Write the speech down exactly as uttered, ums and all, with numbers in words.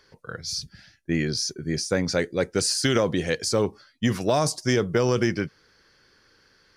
these these things like like the pseudo behavior. So you've lost the ability to